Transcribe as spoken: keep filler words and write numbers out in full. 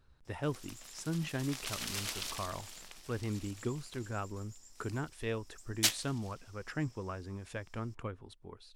The healthy, sunshiny countenance of Carl, let him be ghost or goblin, could not fail to produce somewhat of a tranquilizing effect on Teufelsbürst.